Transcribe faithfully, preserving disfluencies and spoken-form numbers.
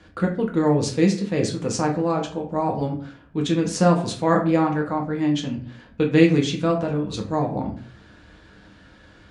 Crippled girl was face to face with a psychological problem, which in itself was far beyond her comprehension, but vaguely she felt that it was a problem.